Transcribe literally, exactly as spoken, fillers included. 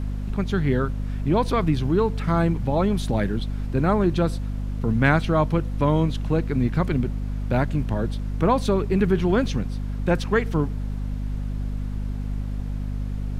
sequencer here. You also have these real-time volume sliders that not only adjust for master output, phones, click, and the accompaniment backing parts, but also individual instruments. That's great for